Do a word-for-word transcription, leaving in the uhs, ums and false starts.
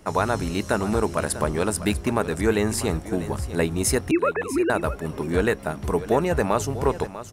Habana habilita número para españolas víctimas de violencia en Cuba. La iniciativa Violeta propone además un protocolo